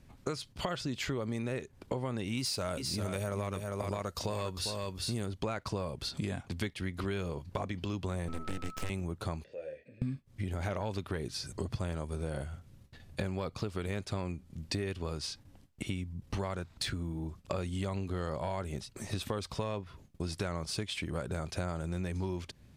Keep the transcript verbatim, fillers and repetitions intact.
That's partially true. I mean, they over on the east side, east you know, side, they had a lot of had a lot, a lot of clubs, clubs. You know, it's black clubs. Yeah, the Victory Grill, Bobby Blue Bland and B B King would come play. Mm-hmm. You know, had all the greats were playing over there. And what Clifford Antone did was he brought it to a younger audience. His first club was down on sixth street, right downtown, and then they moved